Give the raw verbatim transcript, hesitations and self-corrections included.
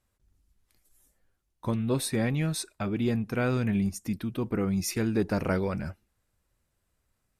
Con doce años habría entrado en el Instituto Provincial de Tarragona.